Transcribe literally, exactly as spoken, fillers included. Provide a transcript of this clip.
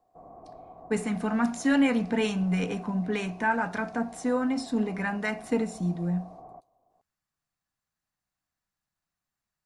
Questa informazione riprende e completa la trattazione sulle grandezze residue.